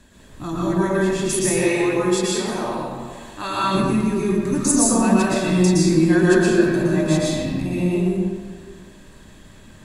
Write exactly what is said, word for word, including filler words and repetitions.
Um, where does she stay? Where does she go? Um, you, you put so much into nurture the connection. And